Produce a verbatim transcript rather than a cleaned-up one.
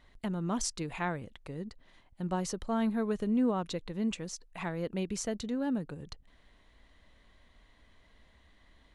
Emma must do Harriet good, and by supplying her with a new object of interest, Harriet may be said to do Emma good.